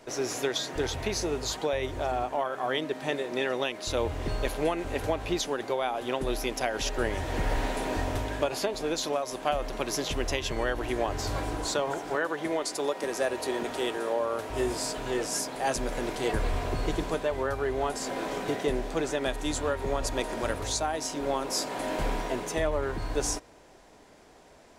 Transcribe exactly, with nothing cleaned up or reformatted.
Is there's there's pieces of the display uh, are, are independent and interlinked, so if one if one piece were to go out, you don't lose the entire screen. But essentially this allows the pilot to put his instrumentation wherever he wants. So wherever he wants to look at his attitude indicator or his his azimuth indicator, he can put that wherever he wants. He can put his M F Ds wherever he wants, make them whatever size he wants, and tailor this